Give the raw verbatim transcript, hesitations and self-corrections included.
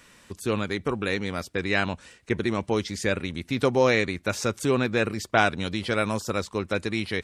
dei problemi, ma speriamo che prima o poi ci si arrivi. Tito Boeri, tassazione del risparmio, dice la nostra ascoltatrice